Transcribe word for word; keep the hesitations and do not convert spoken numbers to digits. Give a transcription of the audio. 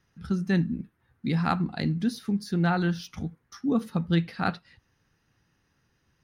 Präsidenten, wir haben ein dysfunktionales Strukturfabrikat.